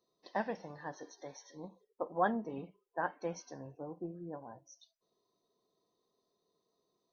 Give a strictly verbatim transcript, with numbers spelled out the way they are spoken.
Everything has its destiny, but one day that destiny will be realized.